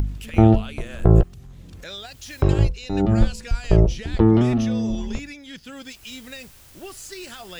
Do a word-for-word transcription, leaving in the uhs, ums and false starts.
K Y N. Election night in Nebraska. I am Jack Mitchell leading you through the evening. We'll see how late.